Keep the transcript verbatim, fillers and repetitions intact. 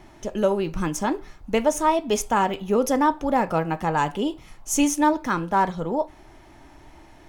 Loewi भन्छन् व्यवसाय विस्तार योजना पूरा गर्नका लागि सिजनल कामदारहरू